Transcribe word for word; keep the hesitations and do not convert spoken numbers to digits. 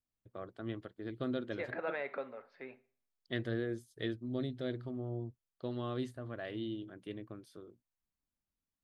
Ecuador también, porque es el cóndor de Sí, los acá Alpes. también hay cóndor, sí. Entonces es bonito ver cómo, cómo avista por ahí, mantiene con su,